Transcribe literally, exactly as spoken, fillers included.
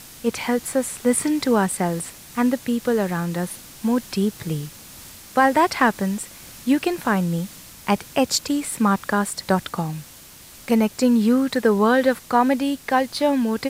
It helps us listen to ourselves and the people around us more deeply. While that happens, you can find me at h t smartcast dot com, connecting you to the world of comedy, culture, motivation,